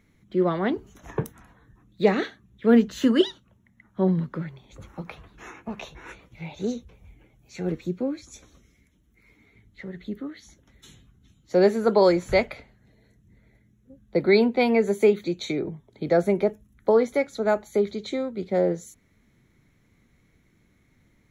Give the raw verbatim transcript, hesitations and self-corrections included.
Do you want one? Yeah? You want a chewy? Oh my goodness. Okay. Okay. You ready? Show the peoples. Show the peoples. So this is a bully stick. The green thing is a safety chew. He doesn't get bully sticks without the safety chew because